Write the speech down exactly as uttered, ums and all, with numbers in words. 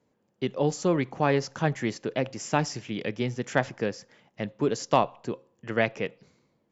It also requires countries to act decisively against the traffickers and put a stop to the racket.